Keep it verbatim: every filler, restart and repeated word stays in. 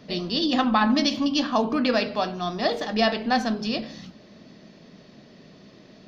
करेंगे, ये हम बाद में देखेंगे कि हाउ टू डिवाइड पॉलिनोमियल्स। अभी आप इतना समझिए